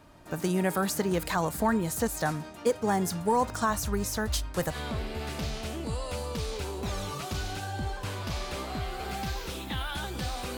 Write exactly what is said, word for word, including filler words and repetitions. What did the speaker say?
of the University of California system, it blends world-class research with a